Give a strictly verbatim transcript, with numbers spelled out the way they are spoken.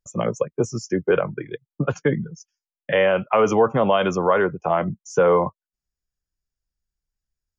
And I was like, this is stupid. I'm leaving. I'm not doing this. And I was working online as a writer at the time. So